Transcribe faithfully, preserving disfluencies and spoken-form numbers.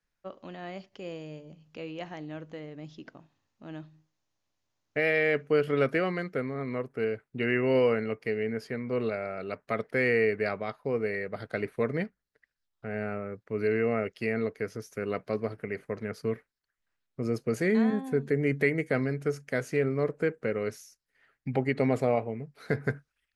una vez que, que vivías al norte de México, ¿o no? Eh, pues relativamente, ¿no? Al norte. Yo vivo en lo que viene siendo la, la parte de abajo de Baja California. Eh, pues yo vivo aquí en lo que es este La Paz, Baja California Sur. Entonces, pues sí, se- Ah, técni- técnicamente es casi el norte, pero es un poquito más abajo, ¿no?